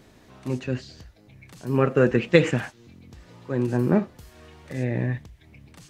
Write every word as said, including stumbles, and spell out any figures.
muchos han muerto de tristeza, cuentan, ¿no? Eh,